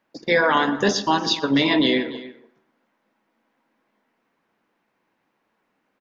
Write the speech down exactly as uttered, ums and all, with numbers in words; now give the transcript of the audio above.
Here on This One's for Me and You.